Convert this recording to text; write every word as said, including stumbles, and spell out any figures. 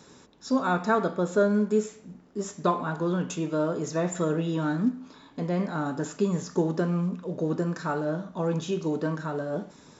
so I'll tell the person this this dog ah golden retriever is very furry one and then uh the skin is golden golden colour orangey golden colour